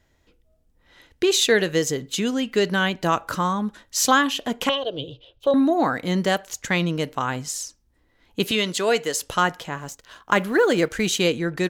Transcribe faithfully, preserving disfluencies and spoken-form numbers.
Be sure to visit juliegoodnight.com slash academy for more in-depth training advice. If you enjoyed this podcast, I'd really appreciate your good